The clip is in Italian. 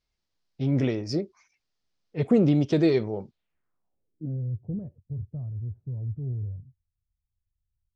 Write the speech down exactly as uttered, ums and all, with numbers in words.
inglesi, e quindi mi chiedevo eh, com'è portare questo autore